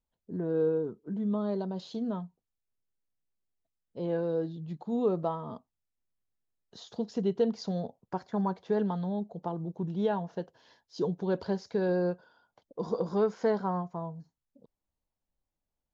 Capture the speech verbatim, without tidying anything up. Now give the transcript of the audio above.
le l'humain et la machine et heu, du coup, heu, ben, je trouve que c'est des thèmes qui sont particulièrement actuels maintenant qu'on parle beaucoup de l'I A, en fait. Si on pourrait presque, heu, re refaire un enfin